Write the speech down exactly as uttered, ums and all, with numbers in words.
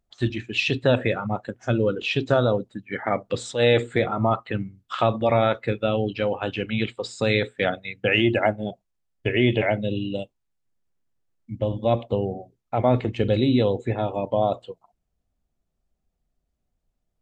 تجي في الشتاء في أماكن حلوة للشتاء، لو تجي حاب بالصيف في أماكن خضرة كذا وجوها جميل في الصيف، يعني بعيد عن بعيد عن ال... بالضبط، وأماكن جبلية وفيها غابات.